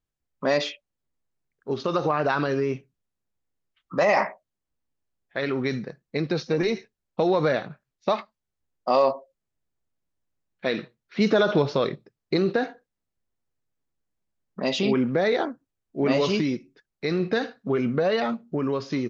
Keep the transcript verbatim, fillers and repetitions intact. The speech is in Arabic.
ماشي. قصادك واحد عمل ايه؟ باع. حلو جدا، انت اشتريت، هو باع، صح؟ اه. حلو، في ثلاث وسايط: انت ماشي. والبايع ماشي. والوسيط. انت والبايع والوسيط.